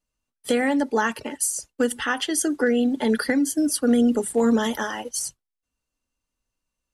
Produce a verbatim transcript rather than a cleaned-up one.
There in the blackness, with patches of green and crimson swimming before my eyes.